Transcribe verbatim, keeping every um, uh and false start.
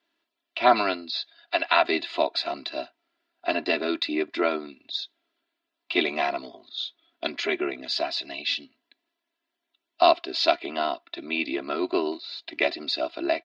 Cameron's an avid fox hunter and a devotee of drones, killing animals and triggering assassination. After sucking up to media moguls to get himself elected,